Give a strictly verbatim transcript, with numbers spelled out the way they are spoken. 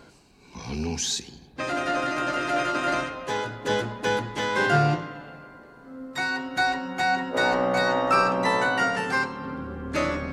Oh, non sei.